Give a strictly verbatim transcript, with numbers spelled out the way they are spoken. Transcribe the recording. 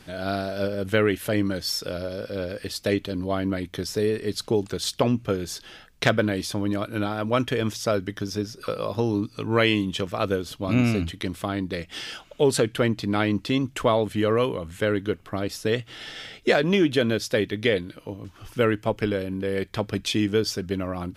uh, a very famous uh, uh, estate and winemakers. They, it's called the Stompers Cabernet Sauvignon, and I want to emphasize because there's a whole range of others ones mm. that you can find there. Also twenty nineteen, twelve euro, a very good price there. Yeah, Nugent Estate, again, very popular in the top achievers. They've been around